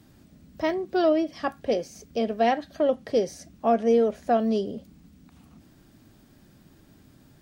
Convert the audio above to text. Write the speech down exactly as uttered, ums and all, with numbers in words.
Pen-blwydd hapus i'r ferch lwcus oddi wrthon ni.